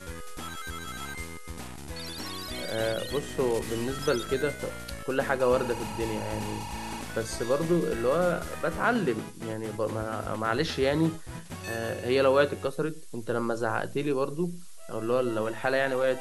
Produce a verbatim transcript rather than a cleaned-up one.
آه، بصوا بالنسبة لكده كل حاجة واردة في الدنيا يعني. بس برضو اللي هو بتعلم يعني ب- ما- معلش يعني. آه، هي لو وقعت اتكسرت، انت لما زعقت لي برضو، او اللي هو لو الحالة يعني وقعت